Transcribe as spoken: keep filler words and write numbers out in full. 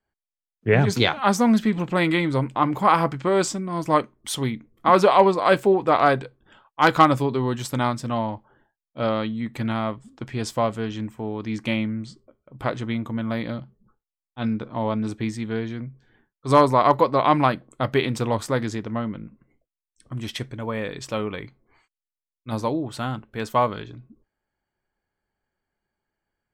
Yeah, just, yeah. As long as people are playing games, I'm I'm quite a happy person. I was like, sweet. I was I was I thought that I'd I kind of thought they were just announcing, oh, uh, you can have the P S five version for these games. A patch will be coming later, and oh, and there's a P C version. Because I was like, I've got the I'm like a bit into Lost Legacy at the moment. I'm just chipping away at it slowly, and I was like, oh, sound P S five version.